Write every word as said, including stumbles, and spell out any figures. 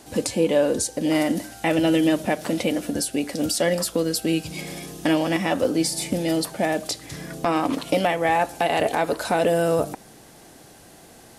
potatoes, and then I have another meal prep container for this week because I'm starting school this week and I want to have at least two meals prepped. Um, in my wrap, I added avocado,